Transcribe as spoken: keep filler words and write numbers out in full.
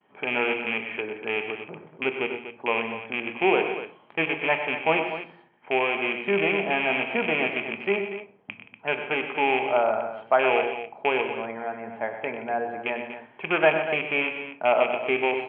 put another to make sure that there was liquid flowing through the cooler. Here's the connection points for the tubing, and then the tubing, as you can see, has a pretty cool uh, spiral coil going around the entire thing, and that is, again, to prevent kinking uh, of the cables